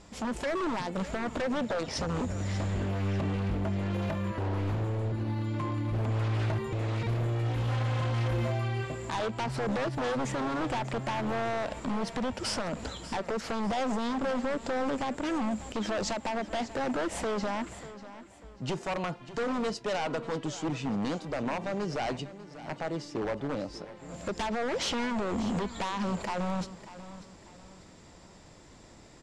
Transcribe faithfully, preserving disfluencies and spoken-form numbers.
não foi um milagre, foi uma providência, né? Aí passou dois meses sem me ligar, porque eu estava no Espírito Santo. Aí quando foi em dezembro, ele voltou a ligar para mim, que já estava perto de adoecer já. De forma tão inesperada quanto o surgimento da nova amizade, apareceu a doença. Eu estava lanchando de tarde em casa,